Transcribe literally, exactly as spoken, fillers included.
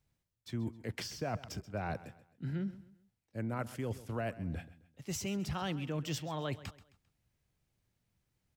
to accept that mm-hmm. and not feel threatened. At the same time, you don't just want to like